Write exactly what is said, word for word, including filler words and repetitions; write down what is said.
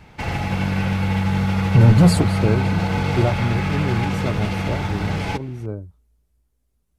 Le dix sur seize, l'armée ennemie s'avança de Lens-sur-Lizère.